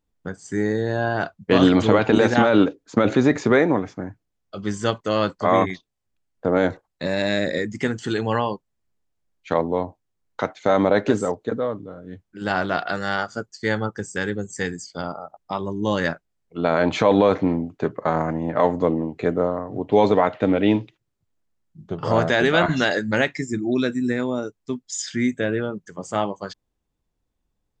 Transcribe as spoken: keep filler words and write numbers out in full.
بس هي برضه المسابقات اللي هي اسمها بندعم. اسمها الفيزيكس باين ولا اسمها ايه؟ بالظبط، اه اه، الطبيعي. تمام. آه دي كانت في الامارات. ان شاء الله. خدت فيها مراكز بس او كده ولا ايه؟ لا لا، انا اخدت فيها مركز تقريبا سادس، فعلى الله يعني. لا، ان شاء الله تبقى يعني افضل من كده وتواظب على التمارين. هو تبقى تبقى تقريبا احسن. المراكز الاولى دي اللي هو توب ثلاثة تقريبا بتبقى صعبه فشخ.